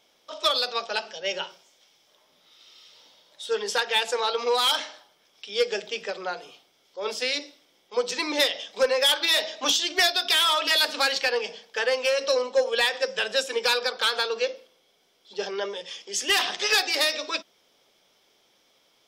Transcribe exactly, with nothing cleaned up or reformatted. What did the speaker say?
तो अल्लाह तबारक तआला करेगा। सूरह निसा के आयत से मालूम हुआ कि ये गलती करना नहीं। कौन सी? मुजरिम है, गुनहगार भी है, मुशरिक भी है, तो क्या औलिया अल्लाह सिफारिश करेंगे? करेंगे तो उनको विलायत के दर्जे से निकाल कर कहां डालोगे? जहन्नम में। इसलिए हकीकत यह है कि कोई